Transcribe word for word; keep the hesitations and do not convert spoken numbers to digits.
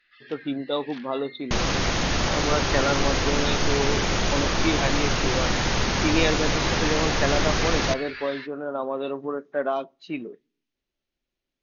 তো টিমটাও খুব ভালো ছিল। আমরা খেলার মাধ্যমে তো অনেককেই হারিয়েছি। এবার সিনিয়র ব্যাচের সাথে যখন খেলাটা পড়ে তাদের কয়েকজনের আমাদের ওপর একটা রাগ ছিল।